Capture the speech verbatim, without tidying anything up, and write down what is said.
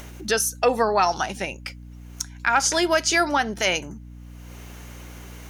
just overwhelm, I think. Ashley, what's your one thing?